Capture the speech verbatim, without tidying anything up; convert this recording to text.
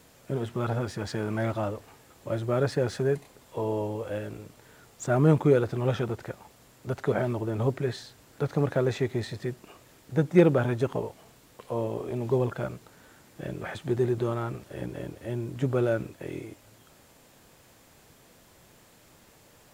inuu isbaarada siyaasadeed naga qaado waa isbaarada siyaasadeed oo saameyn ku yeelatay nolosha dadka dadka waxay noqdeen hopeless dadka marka la sheekaysatid dad yar baa rajo qabo oo in gobolkan wax isbedeli doonaan in Jubbaland ay